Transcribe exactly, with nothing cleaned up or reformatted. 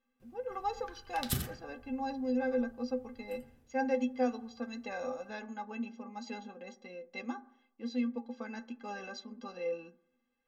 Bueno, lo vas a buscar, vas a ver que no es muy grave la cosa porque se han dedicado justamente a dar una buena información sobre este tema. Yo soy un poco fanático del asunto del,